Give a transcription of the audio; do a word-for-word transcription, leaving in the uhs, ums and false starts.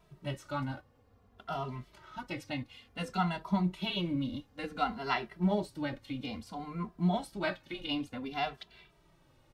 that's gonna um how to explain, that's gonna contain me, that's gonna, like most web three games. So m most web three games that we have